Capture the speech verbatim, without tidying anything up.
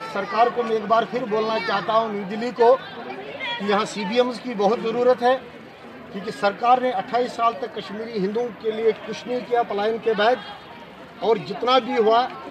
सरकार को मैं एक बार फिर बोलना चाहता हूँ न्यू दिल्ली को कि यहाँ सी बी एम्स की बहुत ज़रूरत है, क्योंकि सरकार ने अट्ठाईस साल तक कश्मीरी हिंदुओं के लिए कुछ नहीं किया पलायन के बाद, और जितना भी हुआ